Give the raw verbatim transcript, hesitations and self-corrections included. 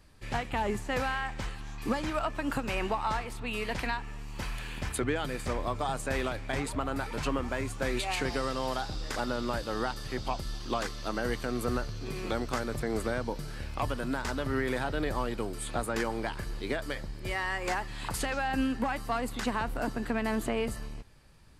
Okay, so uh, when you were up and coming, what artists were you looking at? To be honest, I've got to say, like, Bassman and that, the drum and bass days, yeah. Trigger and all that, and then, like, the rap, hip-hop, like, Americans and that, mm. them kind of things there, but other than that, I never really had any idols as a young guy, you get me? Yeah, yeah. So, um, what advice would you have for up-and-coming M Cs?